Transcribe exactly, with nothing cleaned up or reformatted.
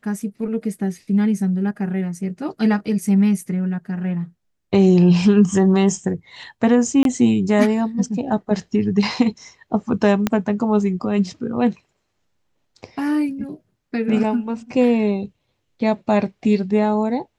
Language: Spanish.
casi por lo que estás finalizando la carrera, ¿cierto? El, el semestre o la carrera. el semestre. Pero sí, sí, ya digamos que a partir de, a fu- todavía me faltan como cinco años, pero bueno, Ay, no, pero, digamos que, que a partir de ahora